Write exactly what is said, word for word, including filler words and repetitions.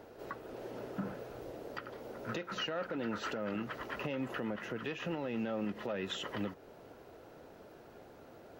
Dick's sharpening stone came from a traditionally known place on the